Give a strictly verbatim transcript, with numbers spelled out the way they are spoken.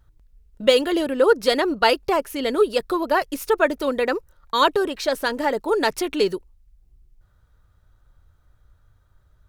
బెంగళూరులో జనం బైక్ టాక్సీలను ఎక్కువగా ఇష్టపడుతూండడం ఆటో రిక్షా సంఘాలకు నచ్చట్లేదు.